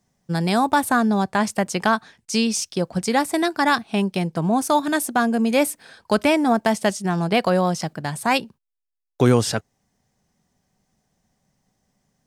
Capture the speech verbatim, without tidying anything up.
ネオバさんの私たちが自意識をこじらせながら偏見と妄想を話す番組です。ごてんの私たちなのでご容赦ください。ご容赦。